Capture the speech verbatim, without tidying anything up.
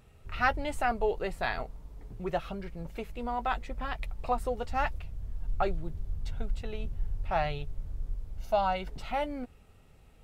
Had Nissan bought this out with a one hundred and fifty mile battery pack plus all the tech, I would totally pay five, ten